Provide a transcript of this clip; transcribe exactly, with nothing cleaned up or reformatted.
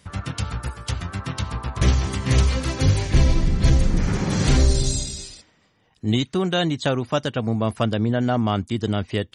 Nitondra ny tsaro fantatra momba ny fandaminana manodidina ny